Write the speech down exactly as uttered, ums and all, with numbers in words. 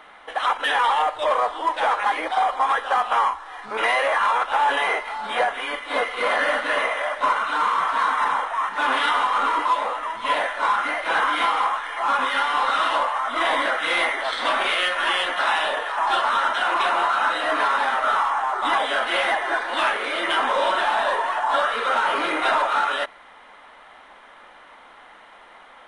अपने आप को रसूल का खलीफा समझता था। मेरे आका ने यजीद के चेहरे से अपना दुनिया वालों को ये साबित कर दिया, दुनिया वालों ये यजीद वही प्रेत है जो आदम के मुकाबले में आया था, ये यजीद वही नमूद है जो इब्राहिम के मुकाबले